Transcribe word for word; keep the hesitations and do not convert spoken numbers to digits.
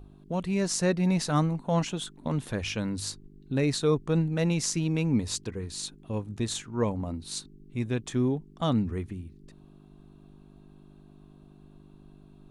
What he has said in his unconscious confessions lays open many seeming mysteries of this romance, hitherto unrevealed.